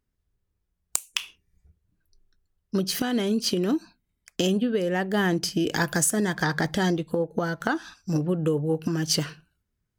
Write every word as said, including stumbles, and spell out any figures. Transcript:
Mu kifaananyi kino enjuba eraga nti akasana kaakatandika okwaka mu budde obw'okumakya.